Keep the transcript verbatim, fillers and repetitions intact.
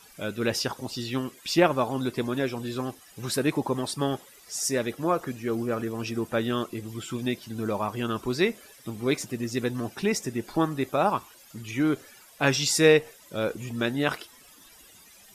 euh, de la circoncision, Pierre va rendre le témoignage en disant « Vous savez qu'au commencement, c'est avec moi que Dieu a ouvert l'évangile aux païens, et vous vous souvenez qu'il ne leur a rien imposé. » Donc vous voyez que c'était des événements clés, c'était des points de départ. Dieu agissait euh, d'une manière